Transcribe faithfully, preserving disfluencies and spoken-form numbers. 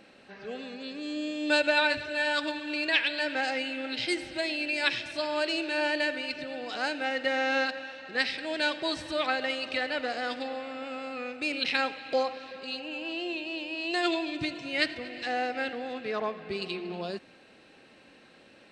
ثم بعثناهم لنعلم أي الحزبين أحصى لما لبثوا أمدا نحن نقص عليك نبأهم بالحق إنهم فتية آمنوا بربهم